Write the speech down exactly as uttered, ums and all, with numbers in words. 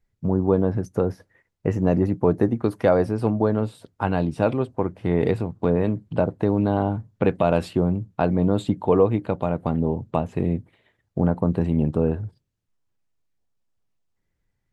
Muy buenos estos escenarios hipotéticos que a veces son buenos analizarlos porque eso pueden darte una preparación, al menos psicológica, para cuando pase un acontecimiento de esos.